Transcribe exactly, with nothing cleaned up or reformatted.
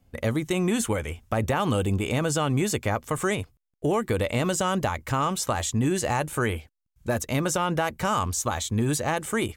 everything newsworthy by downloading the Amazon Music app for free or go to amazon.com slash news ad free. That's amazon.com slash news ad free